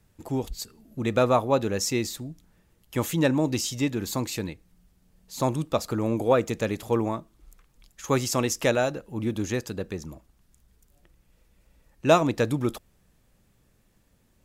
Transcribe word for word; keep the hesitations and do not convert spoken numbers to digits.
Kurz ou les Bavarois de la C S U, qui ont finalement décidé de le sanctionner. Sans doute parce que le Hongrois était allé trop loin, choisissant l'escalade au lieu de gestes d'apaisement. L'arme est à double tranchant.